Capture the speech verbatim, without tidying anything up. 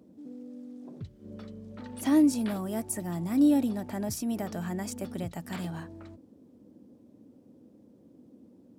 さんじのおやつが何よりの楽しみだと話してくれた彼は、